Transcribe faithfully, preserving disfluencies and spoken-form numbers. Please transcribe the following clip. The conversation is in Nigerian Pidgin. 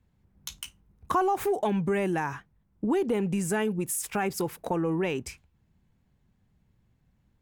Colourful umbrella wey dem design with stripes of colour red.